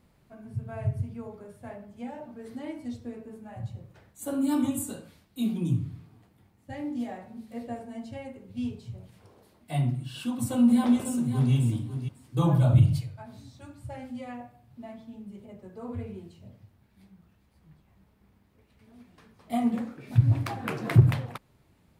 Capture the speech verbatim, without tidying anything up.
Он называется йога сандья. Вы знаете, что это значит? Сандья means evening. Сандья это означает вечер. And Shubh Sandhya means good evening. Добрый вечер. А Shubh Sandhya на хинди это добрый вечер. And